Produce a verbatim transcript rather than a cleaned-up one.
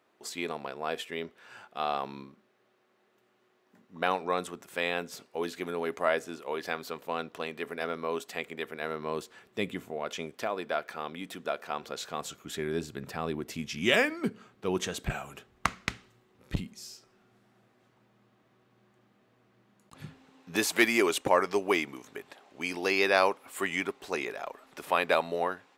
will see it on my live stream. Um, mount runs with the fans, always giving away prizes, always having some fun, playing different M M Os, tanking different M M Os. Thank you for watching. Tally dot com, YouTube dot com slash Console Crusader. This has been Tally with T G N. Double chest pound. Peace. This video is part of the Way movement. We lay it out for you to play it out. To find out more,